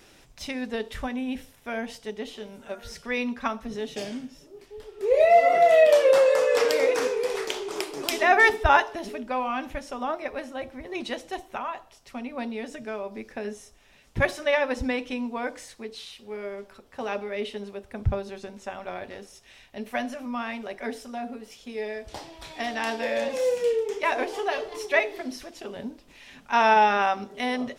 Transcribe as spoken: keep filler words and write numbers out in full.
to the twenty-first edition of Screen Compositions. We never thought this would go on for so long. It was like really just a thought twenty-one years ago, because personally I was making works which were co- collaborations with composers and sound artists and friends of mine like Ursula, who's here, and others. Yeah, Ursula, straight from Switzerland. Um, and